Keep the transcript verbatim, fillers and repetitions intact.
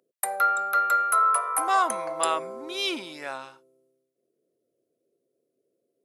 Mamma mia!